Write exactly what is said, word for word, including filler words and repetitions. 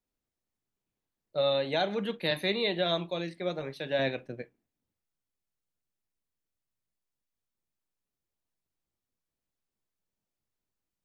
अ, यार वो जो कैफे नहीं है जहाँ हम कॉलेज के बाद हमेशा जाया करते थे।